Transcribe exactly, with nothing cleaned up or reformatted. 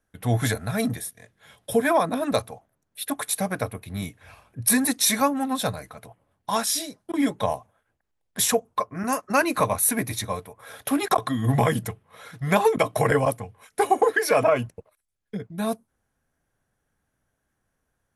豆腐じゃないんですね。これは何だと。一口食べた時に、全然違うものじゃないかと。味というか、食感、な、何かが全て違うと。とにかくうまいと。なんだこれはと。豆腐じゃないと。な